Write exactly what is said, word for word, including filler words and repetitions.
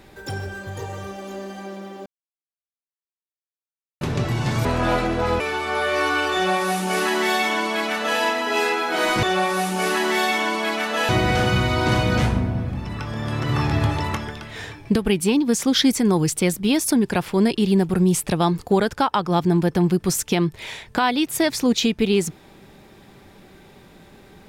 Добрый день, вы слушаете новости эс би эс, у микрофона Ирина Бурмистрова. Коротко о главном в этом выпуске. Коалиция в случае переизбрания